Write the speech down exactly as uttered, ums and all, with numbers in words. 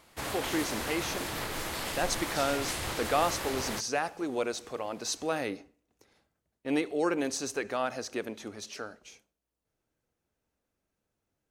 Full presentation. That's because the gospel is exactly what is put on display in the ordinances that God has given to his church.